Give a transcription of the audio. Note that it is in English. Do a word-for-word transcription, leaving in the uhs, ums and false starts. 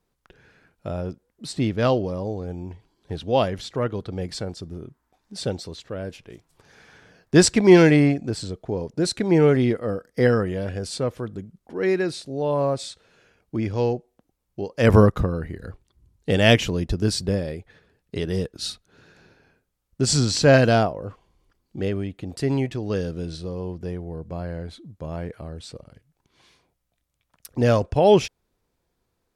Uh, Steve Elwell and his wife struggle to make sense of the senseless tragedy. This community, this is a quote, this community or area has suffered the greatest loss we hope will ever occur here. And actually, to this day, it is. This is a sad hour. May we continue to live as though they were by our, by our side. Now, Paul